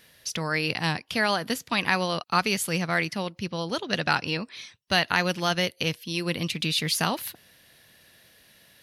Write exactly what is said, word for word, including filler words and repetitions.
story. Uh, Carol, at this point, I will obviously have already told people a little bit about you, but I would love it if you would introduce yourself.